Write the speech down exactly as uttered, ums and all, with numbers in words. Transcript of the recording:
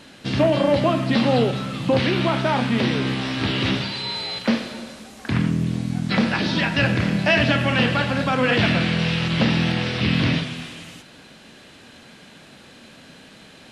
do Romântico, domingo à tarde. É japonês, vai fazer barulho aí, rapaz.